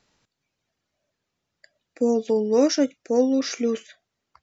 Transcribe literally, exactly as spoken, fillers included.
Полулошадь, полушлюз.